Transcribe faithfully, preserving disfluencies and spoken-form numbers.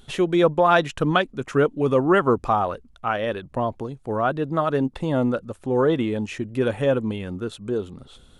She'll be obliged to make the trip with a river pilot, I added promptly, for I did not intend that the Floridian should get ahead of me in this business.